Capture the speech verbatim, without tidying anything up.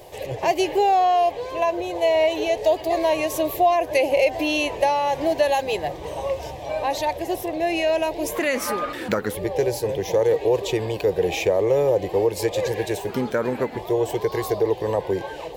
Adică la mine e tot una, eu sunt foarte happy, dar nu de la mine. Așa că soțul meu e ăla cu stresul. Dacă subiectele sunt ușoare, orice mică greșeală, adică ori zece cincisprezece sfântimi, te aruncă cu două sute trei sute de locuri înapoi.